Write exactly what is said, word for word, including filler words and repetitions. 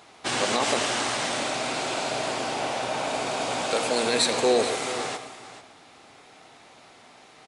Got nothing. Definitely nice and cool.